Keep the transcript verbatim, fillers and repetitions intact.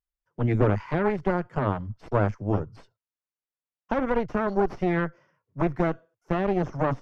when you go to harrys.com slash woods. Hi everybody, Tom Woods here. We've got Thaddeus Russell.